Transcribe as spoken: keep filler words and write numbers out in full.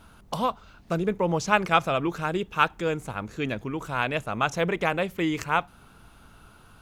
อ๋อตอนนี้เป็นโปรโมชั่นครับสำหรับลูกค้าที่พักเกินสามคืนอย่างคุณลูกค้าเนี่ยสามารถใช้บริการได้ฟรีครับ